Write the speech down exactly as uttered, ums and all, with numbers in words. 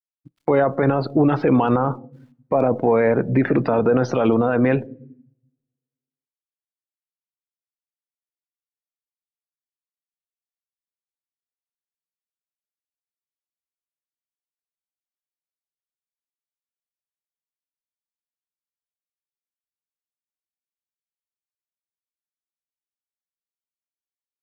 Fue apenas una semana para poder disfrutar de nuestra luna de miel.